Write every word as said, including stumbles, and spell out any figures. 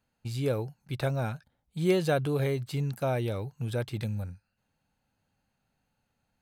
जिआव बिथाङा ये जादू है जिन्न काआव नुजाथिदोंमोन।